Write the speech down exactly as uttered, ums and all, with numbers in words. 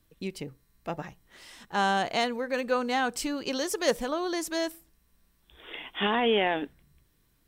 You too. Bye-bye. Uh, and we're going to go now to Elizabeth. Hello, Elizabeth. Hi. Uh,